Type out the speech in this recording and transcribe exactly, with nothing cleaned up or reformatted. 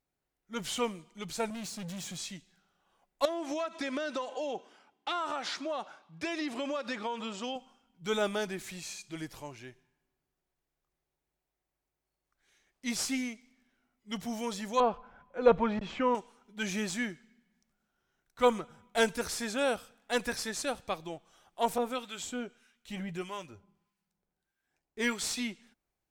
Le, psaume, le psalmiste dit ceci, « Envoie tes mains d'en haut, arrache-moi, délivre-moi des grandes eaux, de la main des fils de l'étranger. » Ici, nous pouvons y voir la position de Jésus comme intercesseur, intercesseur pardon, en faveur de ceux qui lui demandent. Et aussi